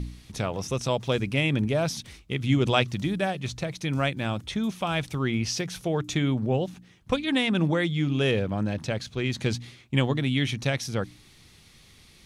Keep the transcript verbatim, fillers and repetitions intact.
Tell us. Let's all play the game and guess. If you would like to do that, just text in right now, two five three, six four two, WOLF. Put your name and where you live on that text, please, because, you know, we're going to use your text as our